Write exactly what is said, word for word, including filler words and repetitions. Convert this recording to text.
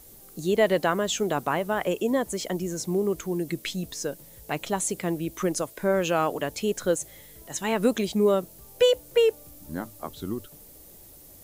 Jeder, der damals schon dabei war, erinnert sich an dieses monotone Gepiepse. Bei Klassikern wie Prince of Persia oder Tetris, das war ja wirklich nur Piep, Piep. Ja, absolut.